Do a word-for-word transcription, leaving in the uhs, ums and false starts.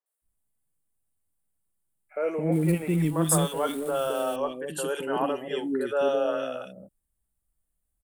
حلو، حلو، ممكن ممكن نجيب نجيب مثلا مثلا وجبة وجبة وجبة وجبة شاورما شاورما عربي عربي وكده. وكده.